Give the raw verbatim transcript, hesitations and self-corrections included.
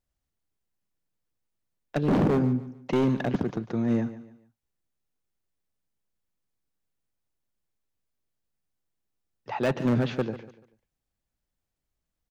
ألف ومتين، ألف وتلتمية. الحلقات اللي مفيهاش فيلر.